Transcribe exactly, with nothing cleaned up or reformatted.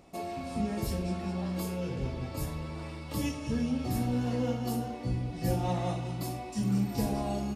เสียใจเกินคิดถึงเธออยากจริงจัง